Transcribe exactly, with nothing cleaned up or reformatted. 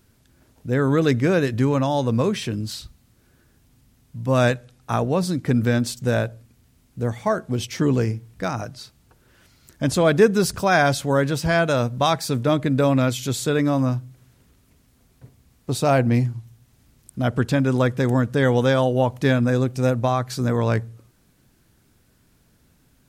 They were really good at doing all the motions, but I wasn't convinced that their heart was truly God's. And so I did this class where I just had a box of Dunkin' Donuts just sitting on the beside me, and I pretended like they weren't there. Well, they all walked in, they looked at that box, and they were like,